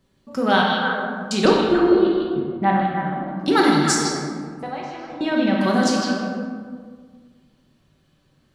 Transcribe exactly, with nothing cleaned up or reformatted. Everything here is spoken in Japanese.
僕は白黒なの。今なりました。金曜日のこの時期。